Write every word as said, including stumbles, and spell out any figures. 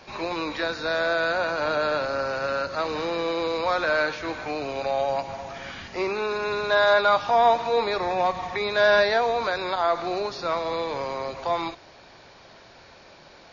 كُمْ جَزَاءً وَلَا شُكُورًا إِنَّا نَخَافُ مِنْ رَبِّنَا يَوْمًا عَبُوسًا قَمْطَرِيرًا